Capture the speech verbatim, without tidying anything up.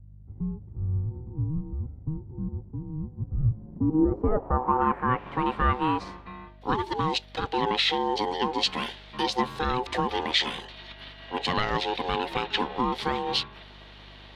For over twenty-five years. One of the most popular machines in the industry is the five twenty machine, which allows you to manufacture wall frames